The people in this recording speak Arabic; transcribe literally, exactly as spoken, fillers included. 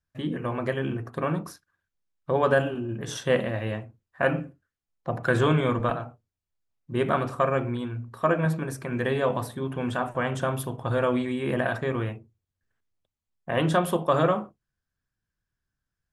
فيه اللي هو مجال الإلكترونيكس، هو ده ال- الشائع يعني. حلو. طب كجونيور بقى، بيبقى متخرج مين؟ متخرج ناس من اسكندرية وأسيوط ومش عارف وعين شمس والقاهرة وي وي إلى آخره يعني. عين شمس والقاهرة